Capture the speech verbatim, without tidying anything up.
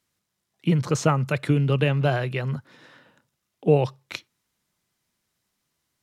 intressanta kunder den vägen. Och